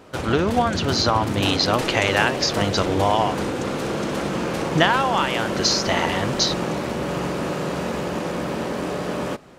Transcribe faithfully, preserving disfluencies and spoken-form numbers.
The blue ones were zombies. Okay, that explains a lot. Now I understand.